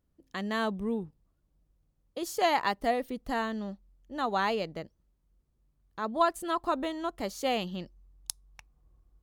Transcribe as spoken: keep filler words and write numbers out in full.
anaa blue. Ihyɛ atare fitaa no na waayɛ den. Aboɔtena kɔben no kɛhyɛɛ hen.